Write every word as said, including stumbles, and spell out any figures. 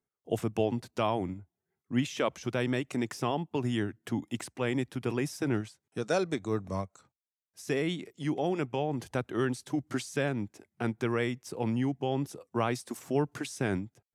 of a bond down. Rishabh, should I make an example here to explain it to the listeners? Yeah, that'll be good, Mark. Say you own a bond that earns two percent and the rates on new bonds rise to four percent.